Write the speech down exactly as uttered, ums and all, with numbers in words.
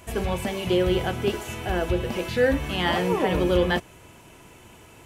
Then we'll send you daily updates uh, with a picture and oh. kind of a little message.